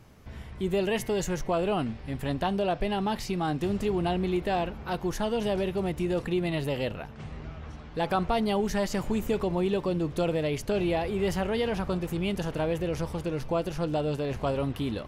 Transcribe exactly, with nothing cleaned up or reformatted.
y del resto de su escuadrón, enfrentando la pena máxima ante un tribunal militar acusados de haber cometido crímenes de guerra. La campaña usa ese juicio como hilo conductor de la historia y desarrolla los acontecimientos a través de los ojos de los cuatro soldados del Escuadrón Kilo.